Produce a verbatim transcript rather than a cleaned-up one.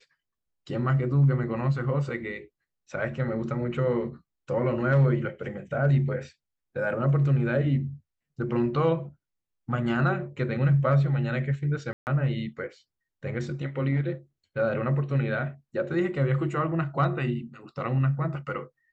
¿Quién más que tú que me conoces, José, que sabes que me gusta mucho todo lo nuevo y lo experimental y pues te daré una oportunidad y de pronto mañana que tengo un espacio, mañana que es fin de semana y pues tengo ese tiempo libre, le daré una oportunidad. Ya te dije que había escuchado algunas cuantas y me gustaron unas cuantas, pero